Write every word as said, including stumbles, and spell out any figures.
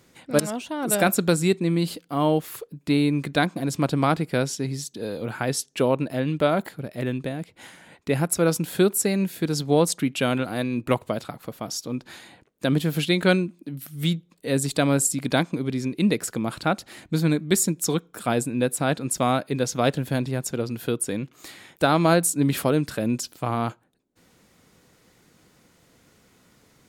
Weil ja, das, schade. Das Ganze basiert nämlich auf den Gedanken eines Mathematikers, der hieß, äh, oder heißt Jordan Ellenberg oder Ellenberg. Der hat zwanzig vierzehn für das Wall Street Journal einen Blogbeitrag verfasst. Und damit wir verstehen können, wie er sich damals die Gedanken über diesen Index gemacht hat, müssen wir ein bisschen zurückreisen in der Zeit, und zwar in das weit entfernte Jahr zwanzig vierzehn. Damals, nämlich voll im Trend, war